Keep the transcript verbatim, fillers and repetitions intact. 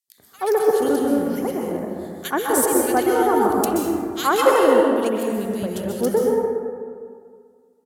அவளுக்கு அந்த பதினோராம் வகுப்பில் ஆங்கில விளக்கிய போது